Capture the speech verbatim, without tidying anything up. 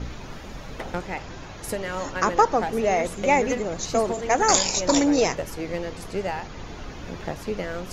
Okay. So now I'm а папа гуляет. Я видела, что он сказал, что мне. So you're gonna just do that and press you down.